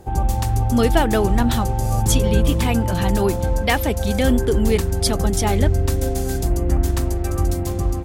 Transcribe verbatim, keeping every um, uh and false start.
Mới vào đầu năm học, chị Lý Thị Thanh ở Hà Nội đã phải ký đơn tự nguyện cho con trai lớp